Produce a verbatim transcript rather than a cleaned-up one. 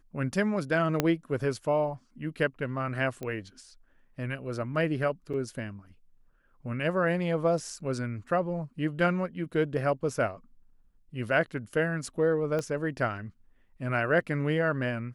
When Tim was down a week with his fall, you kept him on half wages, and it was a mighty help to his family. Whenever any of us was in trouble, you've done what you could to help us out. You've acted fair and square with us every time, and I reckon we are men